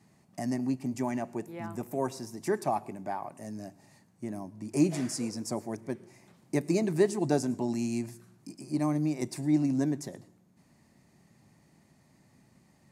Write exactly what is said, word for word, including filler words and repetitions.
And then we can join up with yeah. the forces that you're talking about and the, you know, the agencies and so forth. But if the individual doesn't believe, you know what I mean? It's really limited.